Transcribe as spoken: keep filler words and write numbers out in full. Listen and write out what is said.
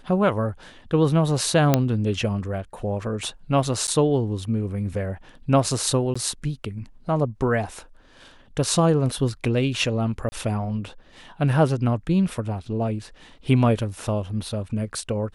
However, there was not a sound in the Jondrette quarters, not a soul was moving there, not a soul speaking, not a breath. The silence was glacial and profound, and had it not been for that light, he might have thought himself next door